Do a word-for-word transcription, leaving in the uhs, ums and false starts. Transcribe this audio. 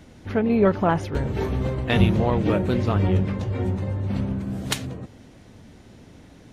from your classroom. Any more weapons on you?